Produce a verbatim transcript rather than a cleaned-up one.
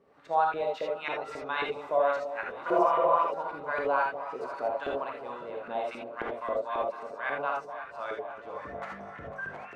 Find me and checking out this amazing forest. And because I'm not talking very loud, because I don't want to kill the amazing rainforest wildlife around us, so enjoy.